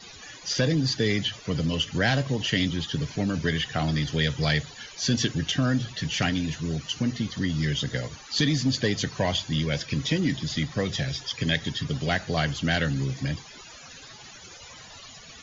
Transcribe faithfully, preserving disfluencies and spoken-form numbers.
setting the stage for the most radical changes to the former British colony's way of life since it returned to Chinese rule twenty-three years ago. Cities and states across the U S continued to see protests connected to the Black Lives Matter movement,